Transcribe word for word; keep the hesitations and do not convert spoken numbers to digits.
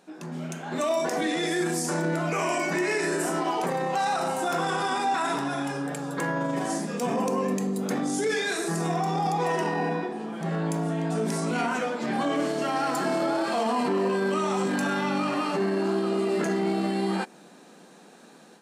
No peace, no peace, outside. Lord, sweet song, just like a good time on my mind.